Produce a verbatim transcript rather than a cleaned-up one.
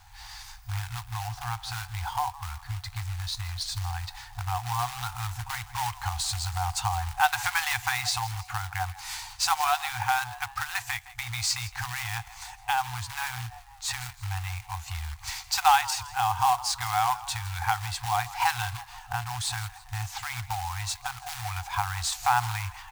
We at Look North are absolutely heartbroken to give you this news tonight about one of the great broadcasters of our time and a familiar face on the programme. Someone who had a prolific B B C career and was known to many of you. Tonight, our hearts go out to Harry's wife, Helen, and also their three boys and all of Harry's family